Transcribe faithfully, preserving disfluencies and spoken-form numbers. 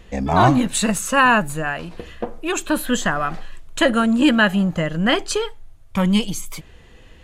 Nie ma? No nie przesadzaj. Już to słyszałam. Czego nie ma w internecie, to nie istnieje.